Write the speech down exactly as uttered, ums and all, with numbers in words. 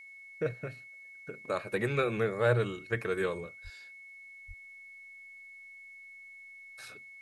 محتاجين نغير الفكرة دي والله.